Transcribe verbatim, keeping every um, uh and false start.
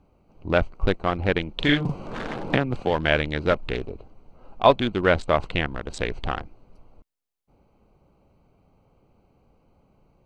Left-click on heading two, and the formatting is updated. I'll do the rest off camera to save time.